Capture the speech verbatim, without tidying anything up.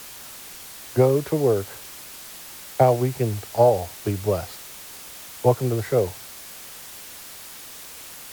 go to work, how we can all be blessed. Welcome to the show.